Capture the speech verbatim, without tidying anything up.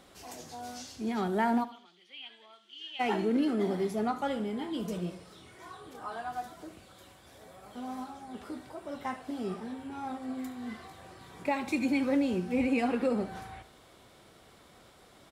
यहाँ हल्ला नगर्नु भन्दैछ यहाँ हिरो नि हुनु खोज्दैछ नक्कली हुँदैन नि फेरि हल्ला नगर्छु खुब कपाल काट्ने काटिदिने पनि फेरि अर्को